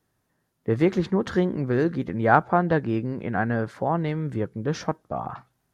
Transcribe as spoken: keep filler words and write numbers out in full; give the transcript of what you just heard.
Wer wirklich nur trinken will, geht in Japan dagegen in eine vornehm wirkende Shot-Bar.